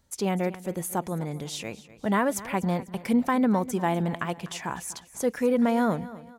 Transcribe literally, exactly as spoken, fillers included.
standard for the supplement industry. When I was pregnant, I couldn't find a multivitamin I could trust, so I created my own.